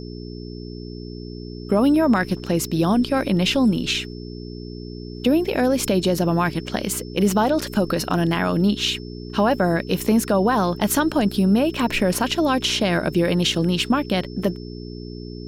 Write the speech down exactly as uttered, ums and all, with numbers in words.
Growing your marketplace beyond your initial niche. During the early stages of a marketplace, it is vital to focus on a narrow niche. However, if things go well, at some point you may capture such a large share of your initial niche market that